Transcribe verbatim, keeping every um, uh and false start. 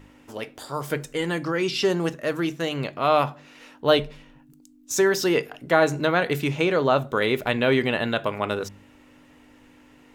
like perfect integration with everything. Uh, like seriously, guys, no matter if you hate or love Brave, I know you're gonna end up on one of this.